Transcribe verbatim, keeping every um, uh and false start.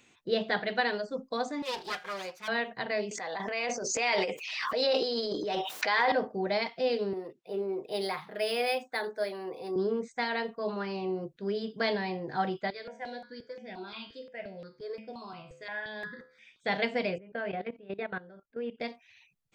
y está preparando sus cosas y, y aprovecha a, ver- a revisar las redes sociales. Oye, y, y hay cada locura en, en, en las redes, tanto en, en Instagram como en Twitter. Bueno, en, ahorita ya no se llama Twitter, se llama X, pero uno tiene como esa, esa referencia y todavía le sigue llamando Twitter.